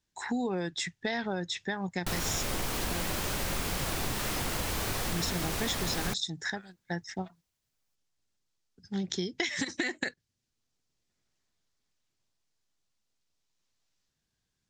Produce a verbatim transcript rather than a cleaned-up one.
coup, euh, tu perds, tu perds en capacité. Mais ça n'empêche que ça reste une très bonne plateforme. Ok.